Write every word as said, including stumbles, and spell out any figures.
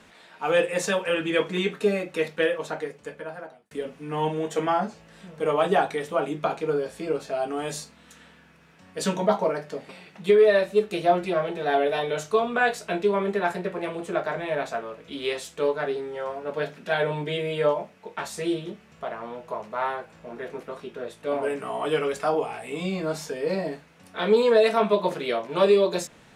A ver, es el videoclip que, que, esper, o sea, que te esperas de la canción, no mucho más, pero vaya, que es Dua Lipa, quiero decir, o sea, no es... Es un comeback correcto. Yo voy a decir que ya últimamente, la verdad, en los comebacks, antiguamente la gente ponía mucho la carne en el asador. Y esto, cariño, no puedes traer un vídeo así para un comeback. Hombre, es muy flojito esto. Hombre, no, yo creo que está guay, no sé. A mí me deja un poco frío, no digo que...